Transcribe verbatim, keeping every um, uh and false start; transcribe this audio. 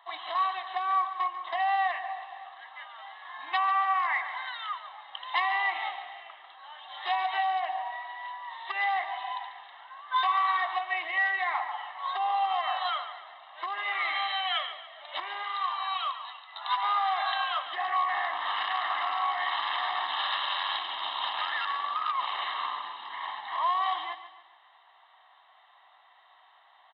We count it down from ten, nine, eight, seven, six, five, let me hear ya, four, three, two, one, gentlemen.